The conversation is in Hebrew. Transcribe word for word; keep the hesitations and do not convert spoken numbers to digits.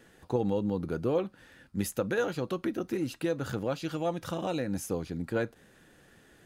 מקור מאוד מאוד גדול. מסתבר שאותו פיטר טיל השקיע בחברה שהיא חברה מתחרה ל-אן אס או, שנקראת